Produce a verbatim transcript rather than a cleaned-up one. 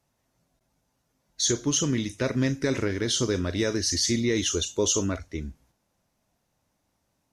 Se opuso militarmente al regreso de María de Sicilia y su esposo Martín.